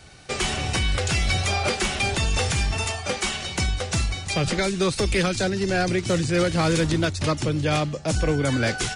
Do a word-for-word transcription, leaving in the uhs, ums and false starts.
ਸਤਿ ਸ਼੍ਰੀ ਅਕਾਲ ਜੀ ਦੋਸਤੋ, ਕੀ ਹਾਲ ਚਾਲ ਹੈ ਜੀ। ਮੈਂ ਅਮਰੀਕ ਤੁਹਾਡੀ ਸੇਵਾ 'ਚ ਹਾਜ਼ਰ ਹਾਂ ਜੀ ਨੱਚਦਾ ਪੰਜਾਬ ਪ੍ਰੋਗਰਾਮ ਲੈ ਕੇ।